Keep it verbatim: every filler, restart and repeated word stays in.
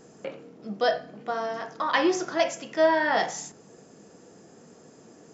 but but oh I used to collect stickers